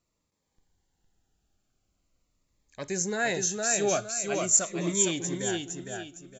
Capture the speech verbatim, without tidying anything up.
А ты знаешь, а ты знаешь все, все, Алиса умнее, Алиса умнее тебя. тебя.